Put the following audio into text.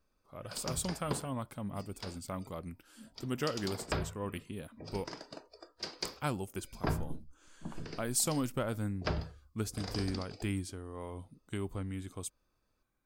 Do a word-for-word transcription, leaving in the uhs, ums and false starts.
I, I sometimes sound like I'm advertising SoundCloud, and the majority of you listeners to this are already here, but I love this platform. Like, it's so much better than listening to like Deezer or Google Play Music or